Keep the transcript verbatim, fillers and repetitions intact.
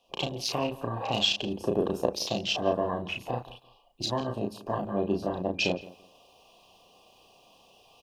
The Decipher hash to exhibit a substantial avalanche effect is one of its primary design objectives.